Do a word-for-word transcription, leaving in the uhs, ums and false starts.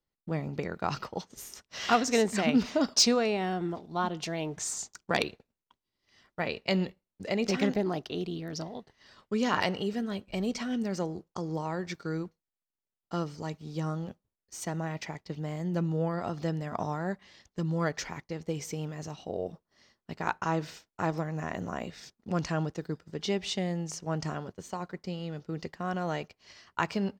wearing bear goggles. I was going to say two a.m., a lot of drinks. Right. Right. And anytime. They could have been like eighty years old. Well, yeah. And even like anytime there's a, a large group of like young, semi-attractive men, the more of them there are, the more attractive they seem as a whole. Like I, I've I've learned that in life. One time with a group of Egyptians, one time with the soccer team in Punta Cana. Like I can